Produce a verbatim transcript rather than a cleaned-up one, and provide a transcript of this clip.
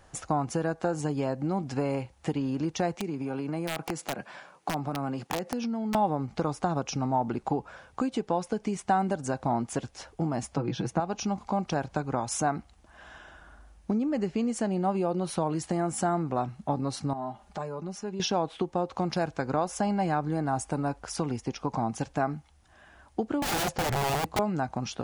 koncerata za jednu, dve, tri ili četiri violine i orkestar, komponovanih pretežno u novom trostavačnom obliku, koji će postati standard za koncert, umesto višestavačnog koncerta grossa. U njime je definisan i novi odnos solista i ansambla, odnosno taj odnos sve više odstupa od koncerta grossa i najavljuje nastanak solističkog koncerta. Upravo Nestor Rojko, nakon što